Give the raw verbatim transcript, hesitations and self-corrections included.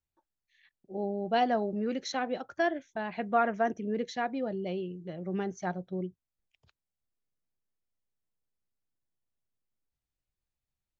وبقى لو ميولك شعبي اكتر، فاحب اعرف بقى انت ميولك شعبي ولا ايه، رومانسي على طول؟